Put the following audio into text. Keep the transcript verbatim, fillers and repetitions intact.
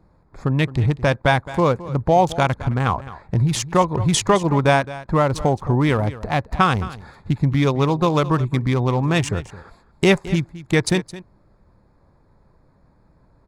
for Nick to hit that back foot, the ball's got to come out. And he struggled he struggled with that throughout his whole career at, at times. He can be a little deliberate, he can be a little measured. If he gets in